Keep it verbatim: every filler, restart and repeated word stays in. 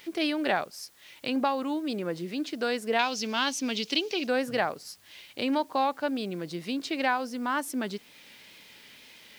trinta e um graus. Em Bauru, mínima de vinte e dois graus e máxima de trinta e dois graus. Em Mococa, mínima de vinte graus e máxima de